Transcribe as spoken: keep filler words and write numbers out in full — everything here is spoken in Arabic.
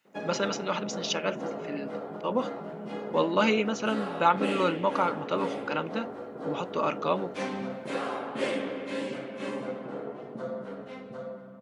مثلًا مثلًا لو واحد مثلًا شغال في في المطابخ، والله مثلًا باعمل له الموقع المطابخ والكلام ده، وباحط له أرقام